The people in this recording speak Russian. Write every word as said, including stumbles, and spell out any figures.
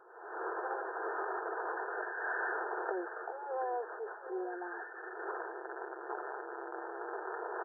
Поисковая система.